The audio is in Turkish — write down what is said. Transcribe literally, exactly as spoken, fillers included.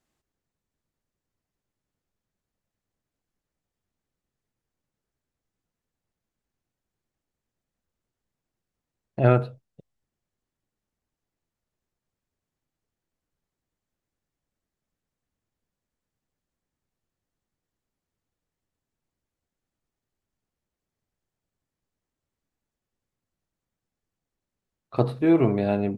Evet. Katılıyorum yani.